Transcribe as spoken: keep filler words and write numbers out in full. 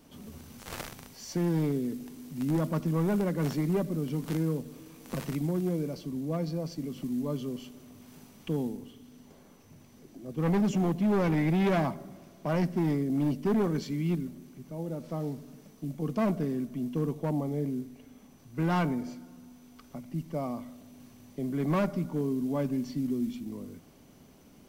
sede, diría patrimonial de la Cancillería, pero yo creo patrimonio de las uruguayas y los uruguayos todos. Naturalmente es un motivo de alegría para este ministerio recibir esta obra tan importante del pintor Juan Manuel Blanes, artista emblemático de Uruguay del siglo diecinueve.